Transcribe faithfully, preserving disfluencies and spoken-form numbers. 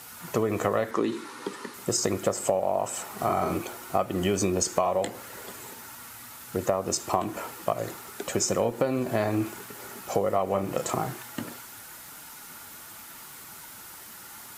doing correctly. This thing just fall off, and I've been using this bottle without this pump by twist it open and pull it out one at a time.